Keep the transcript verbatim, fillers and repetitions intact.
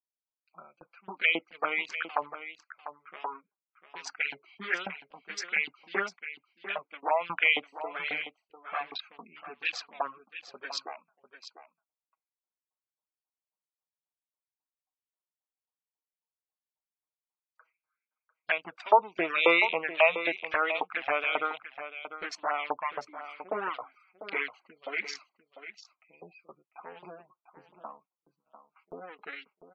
Uh, the two gateways come from this gate here and this gate here, and the one gateway comes from either this one or this one or this one. And the total delay in an ended aerial catheter is now going to be four gate delays. Okay, so the total is now four gate